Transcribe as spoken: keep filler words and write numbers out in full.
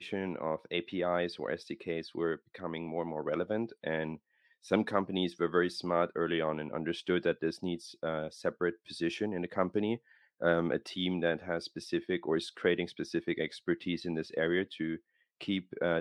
of A P Is or S D Ks were becoming more and more relevant, and some companies were very smart early on and understood that this needs a separate position in the company, um, a team that has specific or is creating specific expertise in this area to keep uh,